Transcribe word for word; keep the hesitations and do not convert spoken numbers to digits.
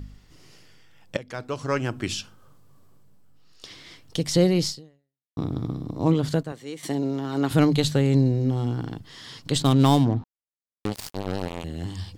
Εκατό χρόνια πίσω. Και ξέρεις, όλα αυτά τα δήθεν, αναφέρομαι και, στο, και στον νόμο